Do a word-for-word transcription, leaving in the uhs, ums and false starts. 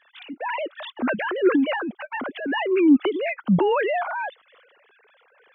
На данный момент эмоциональный интеллект более раз.